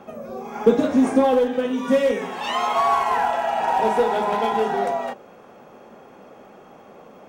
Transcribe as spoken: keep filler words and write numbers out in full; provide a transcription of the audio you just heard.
de toute l'histoire de l'humanité.